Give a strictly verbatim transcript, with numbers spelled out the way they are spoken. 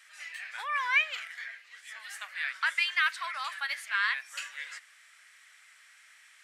Alright. I'm being now told off by this man.